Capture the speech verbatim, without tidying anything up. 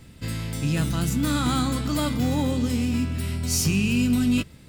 Я познал глаголы симни.